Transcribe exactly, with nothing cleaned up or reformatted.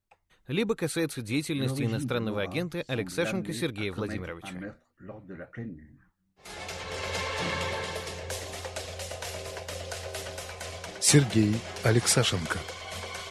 либо касается деятельности иностранного агента Алексашенко Сергея Владимировича. Сергей Алексашенко.